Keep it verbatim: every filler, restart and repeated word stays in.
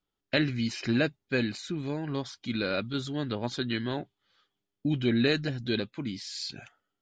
Elvis l'appelle souvent lorsqu'il a besoin de renseignements ou de l'aide de la police.